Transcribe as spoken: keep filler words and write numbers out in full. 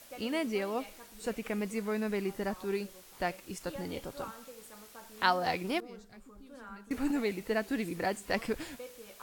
Iné dielo, čo sa týka medzivojnovej literatúry, tak istotne nie toto. Ale ak nevieš, akú medzivojnovej literatúry vybrať, tak